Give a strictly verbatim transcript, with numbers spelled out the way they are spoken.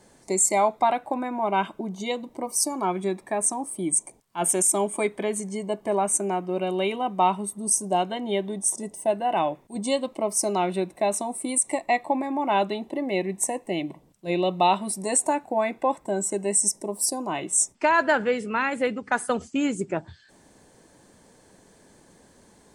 especial para comemorar o Dia do Profissional de Educação Física. A sessão foi presidida pela senadora Leila Barros do Cidadania do Distrito Federal. O Dia do Profissional de Educação Física é comemorado em primeiro de setembro. Leila Barros destacou a importância desses profissionais. Cada vez mais a educação física